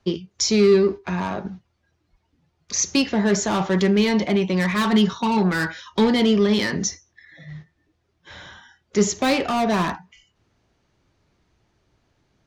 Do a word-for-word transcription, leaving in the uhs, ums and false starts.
to um, speak for herself or demand anything or have any home or own any land. Despite all that,